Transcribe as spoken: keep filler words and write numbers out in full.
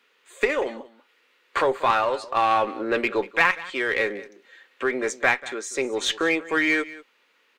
film profiles. Um, let me go back here and bring this back to a single screen for you.